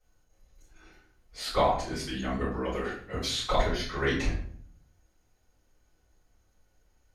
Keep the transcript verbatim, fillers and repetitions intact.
Scott is the younger brother of Scottish great